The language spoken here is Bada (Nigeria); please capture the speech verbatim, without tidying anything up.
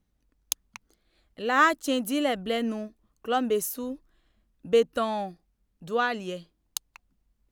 La tiɛ́dí lɛ́blɛ́ nǔ klɔ́ mbesú betɔŋ dúályɛ.